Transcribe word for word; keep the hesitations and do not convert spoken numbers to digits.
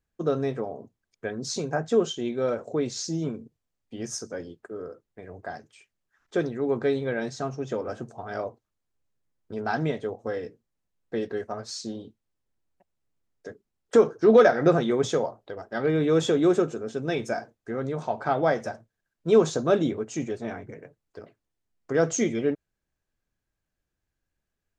的那种人性，它就是一个会吸引彼此的一个那种感觉。就你如果跟一个人相处久了是朋友，你难免就会被对方吸引。对，就如果两个人都很优秀啊，对吧？两个人优秀，优秀指的是内在，比如说你有好看外在，你有什么理由拒绝这样一个人，对吧？不要拒绝就。